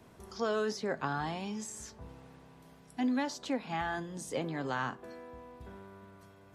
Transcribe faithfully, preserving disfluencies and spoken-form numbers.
Close your eyes and rest your hands in your lap.